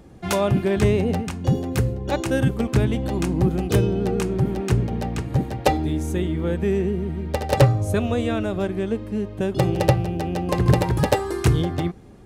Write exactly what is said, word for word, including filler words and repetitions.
மான்களே கர்த்தருக்குள் களி கூறுங்கள், துதி செய்வது செம்மையானவர்களுக்கு தகும்.